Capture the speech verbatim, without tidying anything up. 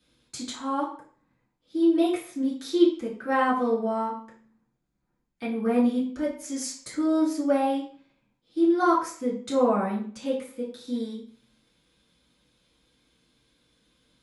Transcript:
To talk, he makes me keep the gravel walk, and when he puts his tools away, he locks the door and takes the key.